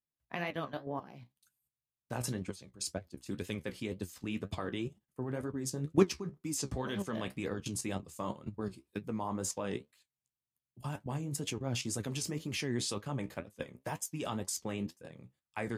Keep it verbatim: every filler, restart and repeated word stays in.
And I don't know why. That's an interesting perspective, too, to think that he had to flee the party for whatever reason, which would be supported from, like, the urgency on the phone, where he, the mom is like, why, why in such a rush? He's like, I'm just making sure you're still coming, kind of thing. That's the unexplained thing. Either